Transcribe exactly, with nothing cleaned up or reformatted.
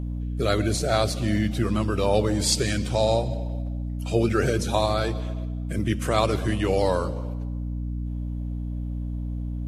that I would just ask you to remember to always stand tall, hold your heads high, and be proud of who you are.